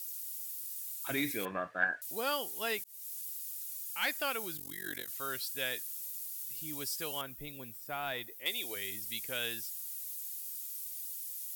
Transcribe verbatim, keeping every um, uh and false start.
How do you feel about that? Well, like, I thought it was weird at first that he was still on Penguin's side anyways, because